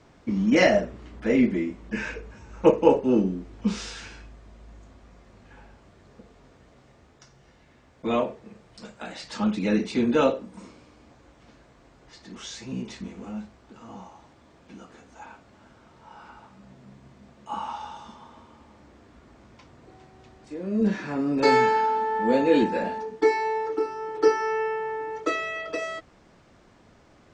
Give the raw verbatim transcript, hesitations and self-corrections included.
Yeah, baby. Oh. Well, it's time to get it tuned up. Still singing to me while I... Oh, look at that. Oh. Tune, and uh, we're nearly there.